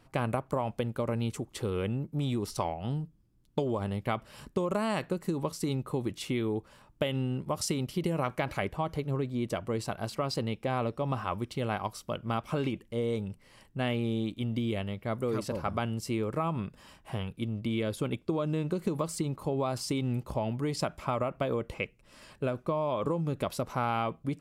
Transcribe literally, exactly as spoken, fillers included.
การรับรองเป็นกรณีฉุกเฉินมีอยู่สองตัวนะครับตัวแรกก็คือวัคซีนโควิดชิลด์เป็นวัคซีนที่ได้รับการถ่ายทอดเทคโนโลยีจากบริษัท AstraZeneca แล้วก็มหาวิทยาลัยออกซฟอร์ดมาผลิตเองในอินเดียนะครับโดยสถาบันซีรัมแห่งอินเดียส่วนอีกตัวหนึ่งก็คือวัคซีนโควาซินของบริษัทภารัตไบโอเทคแล้วก็ร่วมมือกับสภาวิ